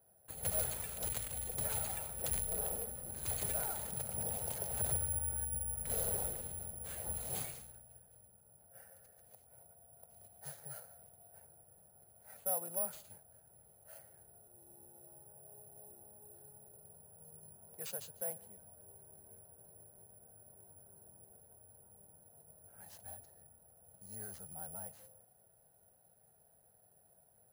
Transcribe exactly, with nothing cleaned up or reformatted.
Thought we lost you. Guess I should thank you. I spent years of my life